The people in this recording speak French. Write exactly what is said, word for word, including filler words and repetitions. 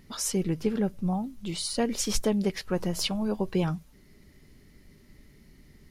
C'est le développement du seul système d'exploitation européen.